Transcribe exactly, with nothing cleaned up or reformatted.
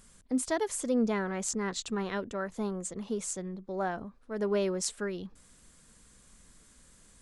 Instead of sitting down, I snatched my outdoor things and hastened below, where the way was free.